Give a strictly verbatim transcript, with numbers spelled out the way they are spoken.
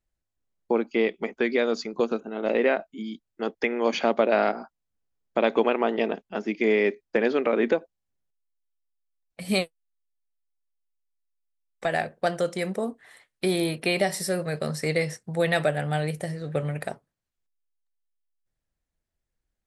porque me estoy quedando sin cosas en la heladera y no tengo ya para, para comer mañana. Así que, ¿tenés un ratito? ¿Para cuánto tiempo? Y qué gracioso que me consideres buena para armar listas de supermercado.